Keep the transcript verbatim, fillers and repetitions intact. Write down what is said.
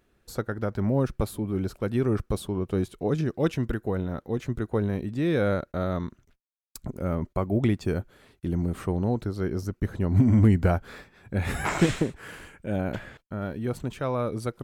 когда ты моешь посуду или складируешь посуду. То есть очень, очень прикольно, очень прикольная идея. Погуглите, или мы в шоу-ноуты запихнем. Мы, да. Ее сначала закрыли.